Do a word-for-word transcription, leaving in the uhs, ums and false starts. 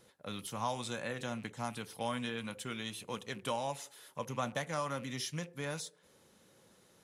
Also zu Hause, Eltern, Bekannte, Freunde natürlich und im Dorf, ob du beim Bäcker oder wie du Schmidt wärst,